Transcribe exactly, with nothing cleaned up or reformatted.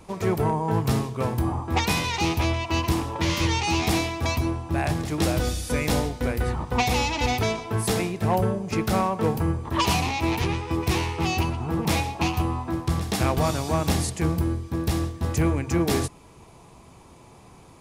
Don't you wanna go back to that same old place, sweet home Chicago? Now one and one is two, two and two is